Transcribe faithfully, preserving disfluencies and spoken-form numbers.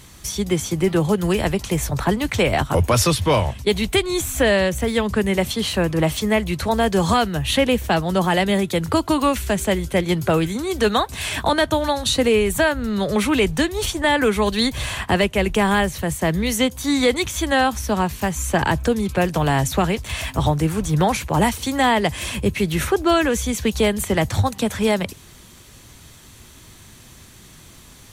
aussi décidé de renouer avec les centrales nucléaires. On passe au sport. Il y a du tennis. Ça y est, on connaît l'affiche de la finale du tournoi de Rome. Chez les femmes, on aura l'américaine Coco Gauff face à l'italienne Paolini demain. En attendant, chez les hommes, on joue les demi-finales aujourd'hui avec Alcaraz face à Musetti. Yannick Sinner sera face à Tommy Paul dans la soirée. Rendez-vous dimanche pour la finale. Et puis du football aussi ce week-end. C'est la trente-quatrième